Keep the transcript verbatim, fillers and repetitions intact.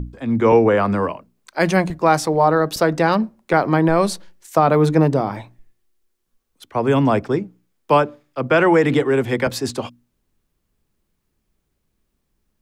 and go away on their own. I drank a glass of water upside down, got in my nose, thought I was gonna die. It's probably unlikely, but a better way to get rid of hiccups is to